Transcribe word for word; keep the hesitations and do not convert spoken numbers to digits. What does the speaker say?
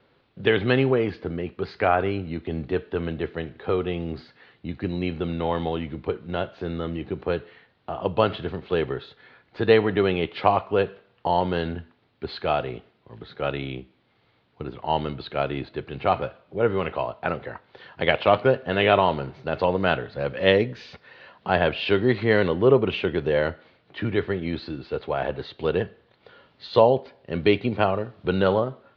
There's many ways to make biscotti. You can dip them in different coatings. You can leave them normal. You can put nuts in them. You can put uh, a bunch of different flavors. Today we're doing a chocolate almond biscotti, or biscotti, what is it, almond biscottis dipped in chocolate, whatever you want to call it. I don't care. I got chocolate and I got almonds. That's all that matters. I have eggs. I have sugar here and a little bit of sugar there. Two different uses. That's why I had to split it. Salt and baking powder, vanilla,